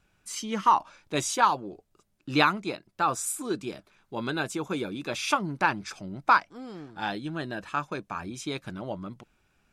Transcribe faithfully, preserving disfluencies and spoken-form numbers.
七号的下午两点到四点，我们呢就会有一个圣诞崇拜。嗯，啊、呃，因为呢他会把一些可能我们不